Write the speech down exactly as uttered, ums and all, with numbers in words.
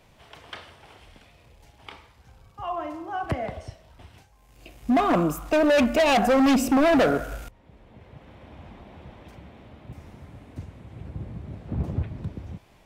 Oh, I love it. Moms, they're like dads, only smarter.